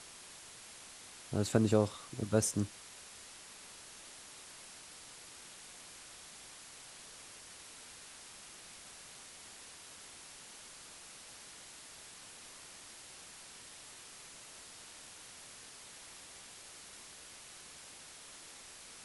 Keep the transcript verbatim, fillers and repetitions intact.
Das fände ich auch am besten.